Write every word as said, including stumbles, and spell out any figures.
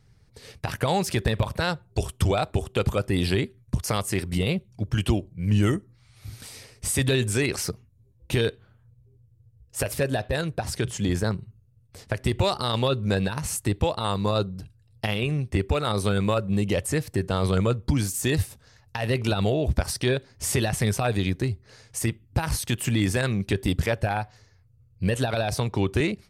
Par contre, ce qui est important pour toi, pour te protéger, pour te sentir bien, ou plutôt mieux, c'est de le dire, ça. Que ça te fait de la peine parce que tu les aimes. Fait que t'es pas en mode menace, t'es pas en mode haine, t'es pas dans un mode négatif, t'es dans un mode positif avec de l'amour parce que c'est la sincère vérité. C'est parce que tu les aimes que t'es prête à mettre la relation de côté